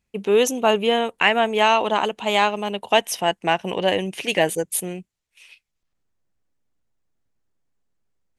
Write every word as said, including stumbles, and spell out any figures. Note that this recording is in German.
Die Bösen, weil wir einmal im Jahr oder alle paar Jahre mal eine Kreuzfahrt machen oder im Flieger sitzen.